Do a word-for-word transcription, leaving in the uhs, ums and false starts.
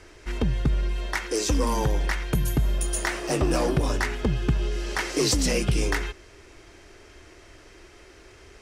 is wrong, and no one is taking